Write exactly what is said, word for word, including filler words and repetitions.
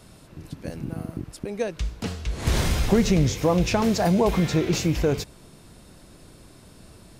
it's been, uh, it's been good. Greetings, drum chums, and welcome to issue thirteen.